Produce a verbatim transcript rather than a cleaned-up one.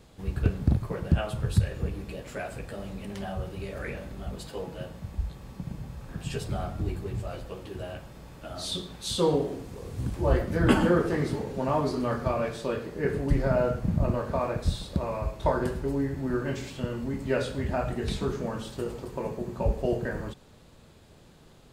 We couldn't record the house per se, but you get traffic going in and out of the area, and I was told that it's just not legally advisable to do that. Um, so, so, like, there, there are things, when I was in narcotics, like, if we had a narcotics uh, target that we, we were interested in, we, yes, we'd have to get search warrants to, to put up what we call pole cameras.